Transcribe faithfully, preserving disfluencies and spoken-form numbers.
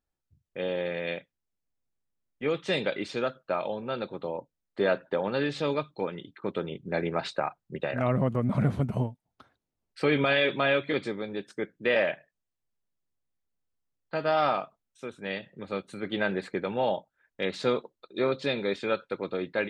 えー幼稚園が一緒だった女の子と出会って同じ小学校に行くことになりました、みたいな。なるほど、なるほど。そういう前、前置きを自分で作って、ただ、そうですね、まあその続きなんですけども、えー小幼稚園が一緒だった子とイタリ